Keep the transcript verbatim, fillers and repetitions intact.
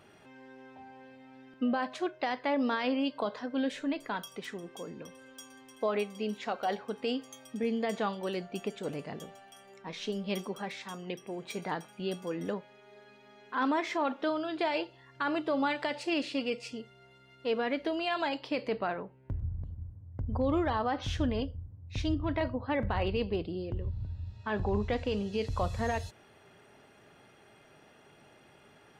বাছুরটা তার মায়ের এই কথাগুলো শুনে কাঁদতে শুরু করলো। পরের দিন সকাল হতেই বৃন্দা জঙ্গলের দিকে চলে গেল আর সিংহের গুহার সামনে পৌঁছে ডাক দিয়ে বলল, আমার শর্ত অনুযায়ী আমি তোমার কাছে এসে গেছি, এবারে তুমি আমায় খেতে পারো। গরুর আওয়াজ শুনে সিংহটা গুহার বাইরে বেরিয়ে এলো আর গরুটাকে নিজের কথা রাখ